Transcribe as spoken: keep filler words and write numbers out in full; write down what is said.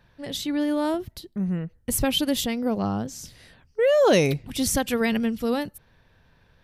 that she really loved, mm-hmm. especially the Shangri-Las. Really? Which is such a random influence.